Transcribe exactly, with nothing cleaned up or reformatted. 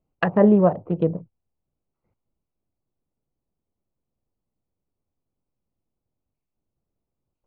اسلي وقت كده.